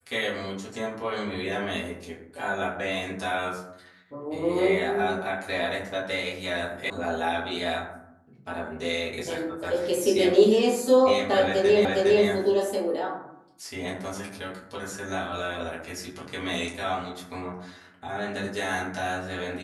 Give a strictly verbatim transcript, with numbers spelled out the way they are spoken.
que mucho tiempo en mi vida me dediqué a las ventas, eh, a, a crear estrategias, eh, la labia para vender y esas En- cosas. Es que si Siempre, tenís eso, siempre ta- le tenía, tenía, le tenía el tenía. futuro asegurado. Sí, entonces creo que por ese lado, la verdad que sí, porque me dedicaba mucho como a vender llantas, de vender